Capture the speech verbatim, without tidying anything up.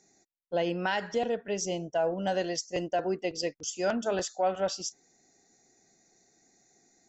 La imatge representa una de les trenta-vuit execucions a les quals va assistir.